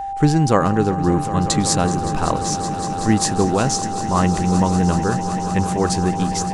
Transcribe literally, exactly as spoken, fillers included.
Prisons are under the roof on two sides of the palace, three to the west, mine being among the number, and four to the east.